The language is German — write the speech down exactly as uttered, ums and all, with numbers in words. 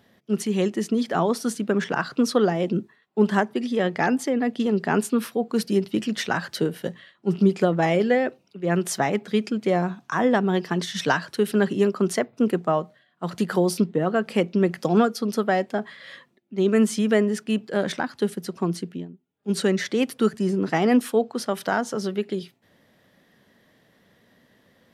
Und sie hält es nicht aus, dass die beim Schlachten so leiden. Und hat wirklich ihre ganze Energie, ihren ganzen Fokus, die entwickelt Schlachthöfe. Und mittlerweile werden zwei Drittel der aller amerikanischen Schlachthöfe nach ihren Konzepten gebaut. Auch die großen Burgerketten, McDonald's und so weiter, nehmen sie, wenn es gibt, Schlachthöfe zu konzipieren. Und so entsteht durch diesen reinen Fokus auf das, also wirklich